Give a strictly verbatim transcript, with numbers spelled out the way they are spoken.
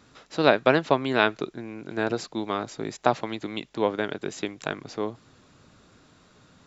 So like, but then for me, like, I'm to, in another school mah, so it's tough for me to meet two of them at the same time also.